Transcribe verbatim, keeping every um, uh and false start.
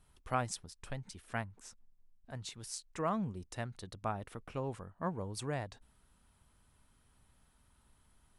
The price was twenty francs, and she was strongly tempted to buy it for Clover or Rose Red.